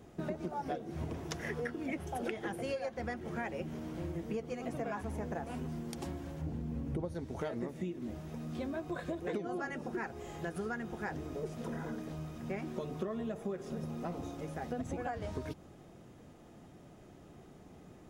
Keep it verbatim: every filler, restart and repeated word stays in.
Así ella te va a empujar, ¿eh? El pie tiene que ser más hacia atrás. Tú vas a empujar, ¿no? Firme. ¿Quién va a empujar? Las dos van a empujar. Las dos van a empujar. ¿Qué? Controle la fuerza. Vamos. Exacto. Empújale.